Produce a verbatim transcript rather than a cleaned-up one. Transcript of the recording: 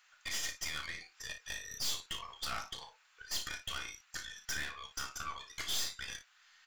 effettivamente è sottovalutato rispetto ai tre virgola ottantanove di possibile